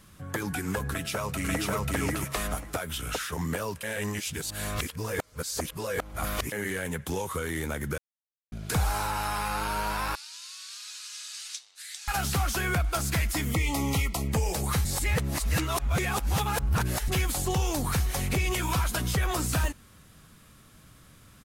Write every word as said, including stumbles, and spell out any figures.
Пилки, но кричалки, кричалки, а также шумелки, ничтес, их глэйв, их глэйв, я неплохо иногда. Да. Хорошо живет на скейте Винни-Пух. Сеть, но я не вслух, и не важно, чем мы заняты.